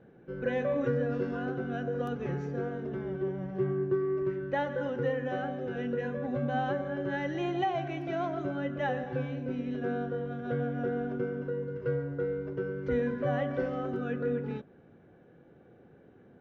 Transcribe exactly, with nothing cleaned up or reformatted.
Prekuzawa sogesa Takudera ende bumba Lileke nyo dakila Tibla do